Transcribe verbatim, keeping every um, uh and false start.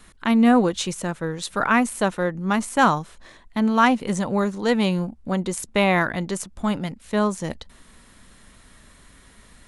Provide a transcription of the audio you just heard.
I know what she suffers, for I suffered myself, and life isn't worth living when despair and disappointment fills it.